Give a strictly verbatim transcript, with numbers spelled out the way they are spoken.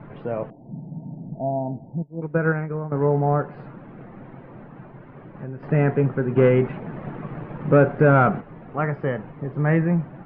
So, um, a little better angle on the roll marks and the stamping for the gauge. But, uh, like I said, it's amazing.